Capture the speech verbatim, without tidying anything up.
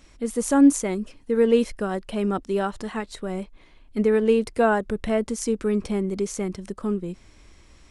As the sun sank, the relief guard came up the after hatchway, and the relieved guard prepared to superintend the descent of the convict.